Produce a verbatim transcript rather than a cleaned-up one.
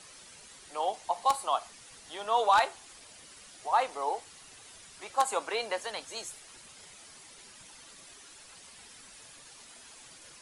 No, of course not. You know why? Why, bro? Because your brain doesn't exist.